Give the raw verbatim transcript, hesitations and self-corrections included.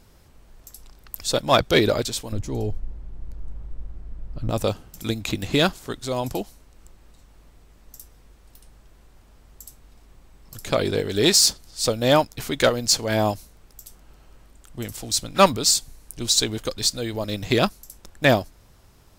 So it might be that I just want to draw another link in here, for example. Okay, there it is. So now if we go into our reinforcement numbers, you'll see we've got this new one in here. Now